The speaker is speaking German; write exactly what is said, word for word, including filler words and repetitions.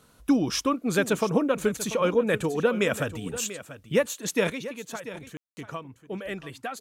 Du Stundensätze von hundertfünfzig Euro netto oder mehr verdienst. Jetzt ist der richtige Zeitpunkt für dich gekommen, um endlich das